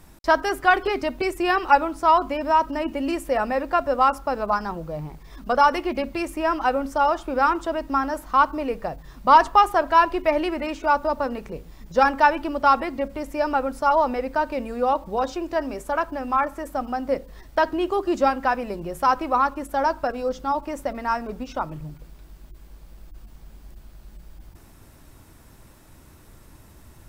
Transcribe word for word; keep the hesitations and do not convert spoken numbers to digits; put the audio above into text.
छत्तीसगढ़ के deputy CM Arun Sao देर रात नई दिल्ली से अमेरिका प्रवास पर रवाना हो गए हैं। बता दें कि डिप्टी सीएम अरुण साव श्री रामचरितमानस हाथ में लेकर भाजपा सरकार की पहली विदेश यात्रा पर निकले। जानकारी के मुताबिक deputy CM Arun Sao America के न्यूयॉर्क, वॉशिंगटन में सड़क निर्माण से संबंधित तकनीकों की जानकारी लेंगे। साथ ही वहां की सड़क परियोजनाओं के सेमिनार में भी शामिल होंगे।